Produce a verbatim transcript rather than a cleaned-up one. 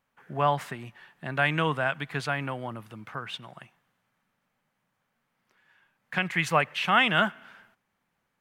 wealthy, and I know that because I know one of them personally. Countries like China